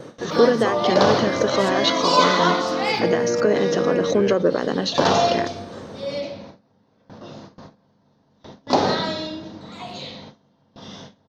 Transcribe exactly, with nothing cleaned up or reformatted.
او را در کنار تخت خواهرش خواباندند و دستگاه انتقال خون را به بدنش وصل کرد.